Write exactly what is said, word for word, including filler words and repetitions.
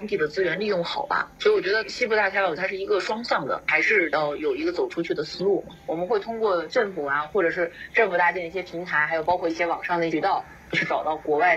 地的资源利用好吧。所以我觉得西部大开发它是一个双向的，还是要有一个走出去的思路。我们会通过政府啊，或者是政府搭建的一些平台，还有包括一些网上的渠道，去找到国外